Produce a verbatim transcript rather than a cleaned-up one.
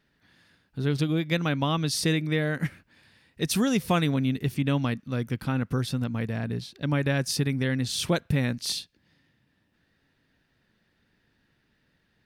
So, so again, my mom is sitting there. It's really funny when you, if you know my, like the kind of person that my dad is, and my dad's sitting there in his sweatpants,